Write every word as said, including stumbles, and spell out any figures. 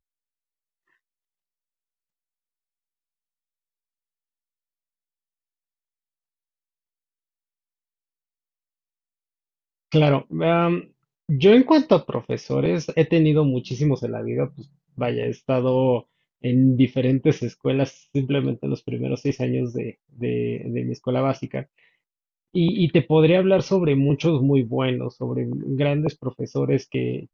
Claro, am, yo en cuanto a profesores, he tenido muchísimos en la vida, pues vaya, he estado en diferentes escuelas, simplemente los primeros seis años de, de, de mi escuela básica. Y, y te podría hablar sobre muchos muy buenos, sobre grandes profesores que,